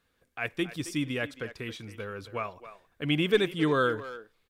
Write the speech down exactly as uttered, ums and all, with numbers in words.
I think you see the expectations there as well. I mean, even if you were